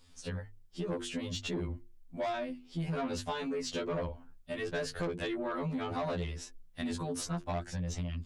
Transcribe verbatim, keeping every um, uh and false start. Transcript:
Sir, he looked strange too. Why, he had on his fine lace jabot, and his best coat that he wore only on holidays, and his gold snuff-box in his hand.